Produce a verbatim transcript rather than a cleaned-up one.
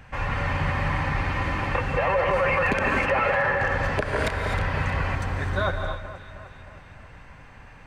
That was